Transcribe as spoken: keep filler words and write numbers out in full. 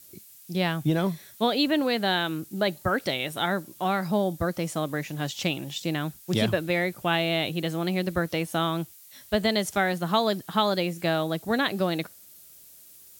Yeah. You know? Well, even with um like birthdays, our our whole birthday celebration has changed, you know? We yeah. keep it very quiet. He doesn't want to hear the birthday song. But then as far as the hol- holidays go, like we're not going to